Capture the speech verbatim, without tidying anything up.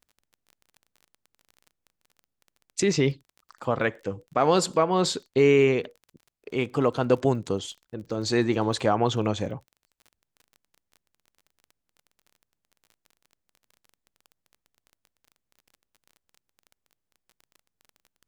Sí, sí, correcto. Vamos, vamos eh, eh, colocando puntos. Entonces, digamos que vamos uno cero.